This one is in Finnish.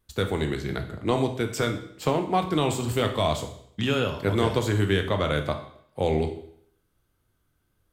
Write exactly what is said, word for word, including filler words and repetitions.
Stefo-nimi siinäkään. No, mutta sen, se on Martin Alussa Sofia Kaaso. Joo, joo. Että okay. Ne on tosi hyviä kavereita ollut.